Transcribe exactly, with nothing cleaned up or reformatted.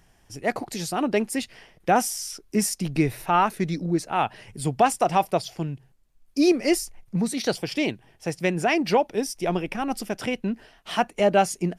Also er guckt sich das an und denkt sich, das ist die Gefahr für die U S A. So bastardhaft das von ihm ist, muss ich das verstehen. Das heißt, wenn sein Job ist, die Amerikaner zu vertreten, hat er das in